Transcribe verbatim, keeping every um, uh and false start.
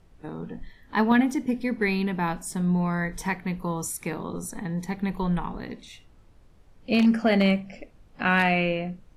I wanted to pick your brain about some more technical skills and technical knowledge. In clinic, I